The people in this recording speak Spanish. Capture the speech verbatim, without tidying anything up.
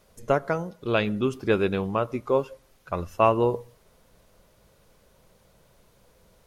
Destacan la industria de neumáticos, calzado.